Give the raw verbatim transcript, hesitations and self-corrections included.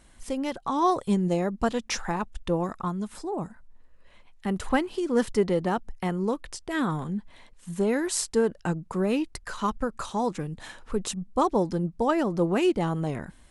at all in there but a trap door on the floor. And when he lifted it up and looked down, there stood a great copper cauldron which bubbled and boiled away down there.